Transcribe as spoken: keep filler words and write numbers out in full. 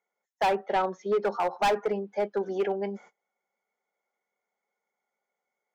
Zeitraums jedoch auch weiterhin Tätowierungen